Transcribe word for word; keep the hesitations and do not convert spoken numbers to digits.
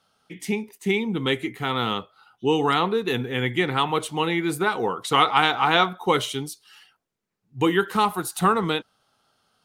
eighteenth team to make it kind of well-rounded? And, and again, how much money does that work? So I, I have questions. But your conference tournament,